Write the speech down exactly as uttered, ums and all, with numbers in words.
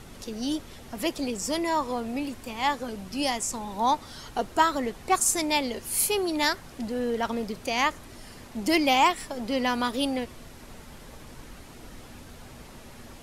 accueilli avec les honneurs militaires dus à son rang par le personnel féminin de l'armée de terre, de l'air, de la marine